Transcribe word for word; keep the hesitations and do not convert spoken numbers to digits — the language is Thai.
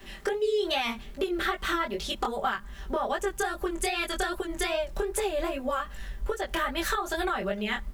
ก็นี่ไงดินพาดพาดอยู่ที่โต๊ะอ่ะบอกว่าจะเจอคุณเจจะเจอคุณเจคุณเจอะไรวะผู้จัดการไม่เข้าซะหน่อยวันเนี้ย